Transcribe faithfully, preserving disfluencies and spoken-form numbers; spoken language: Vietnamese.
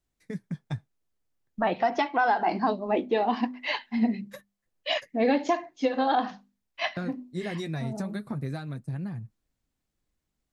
Mày có chắc đó là bạn thân của mày chưa? Mày có chắc chưa? Ờ, ý là như này, trong cái khoảng thời gian mà chán nản